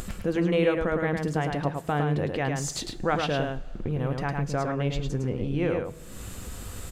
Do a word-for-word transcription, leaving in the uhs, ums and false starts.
Those are NATO programs designed to help fund against Russia, you know, attacking sovereign nations in the E U.